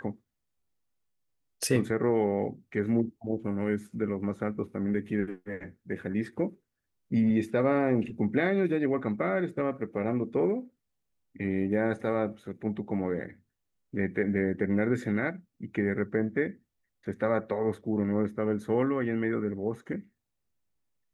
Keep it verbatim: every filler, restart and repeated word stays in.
Sí. Un cerro que es muy famoso, ¿no? Es de los más altos también de aquí de, de Jalisco. Y estaba en su cumpleaños, ya llegó a acampar, estaba preparando todo, eh, ya estaba pues, al punto como de, de, te- de terminar de cenar y que de repente pues, estaba todo oscuro, ¿no? Estaba él solo ahí en medio del bosque